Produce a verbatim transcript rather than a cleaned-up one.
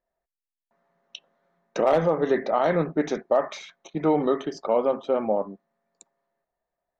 Driver willigt ein und bittet Budd, Kido möglichst grausam zu ermorden.